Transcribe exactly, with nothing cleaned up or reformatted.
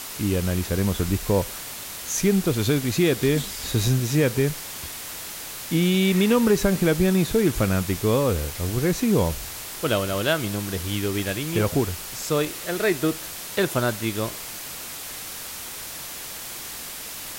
y analizaremos el disco ciento sesenta y siete, sesenta y siete. Y mi nombre es Ángel Appiani, soy el fanático del rock progresivo. Hola, hola, hola, mi nombre es Guido Vilarini. Te lo juro. Soy el Rey Tut, el fanático